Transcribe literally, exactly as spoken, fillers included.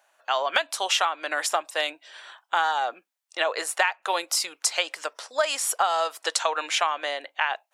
elemental shaman or something, um, you know, is that going to take the place of the totem shaman at